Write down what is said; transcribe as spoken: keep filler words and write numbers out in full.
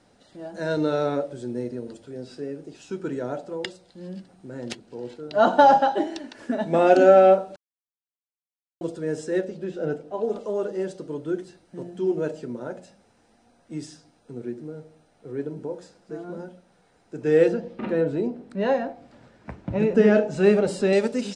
Ja. En uh, dus in negentienhonderdtweeënzeventig, super jaar trouwens, hmm. mijn geboorte. Maar uh, negentienhonderdtweeënzeventig dus, en het aller, allereerste product dat hmm. toen werd gemaakt, is een ritme, een rhythm box, zeg ja. maar. De deze, kan je hem zien? Ja, ja. En de T R zevenenzeventig.